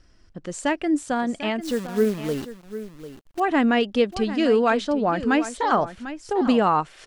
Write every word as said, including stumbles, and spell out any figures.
But the second son the second answered, son rudely, answered rudely, "What I might give what to you I, I shall want myself, myself, so be off."